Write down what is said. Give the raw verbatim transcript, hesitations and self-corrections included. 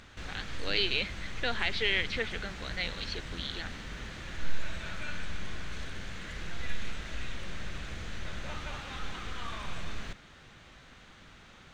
啊，所以这还是确实跟国内有一些不一样。